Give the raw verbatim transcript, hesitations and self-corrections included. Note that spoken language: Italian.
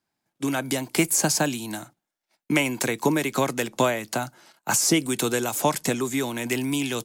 d'una bianchezza salina, mentre, come ricorda il poeta, a seguito della forte alluvione del milleottocentosessanta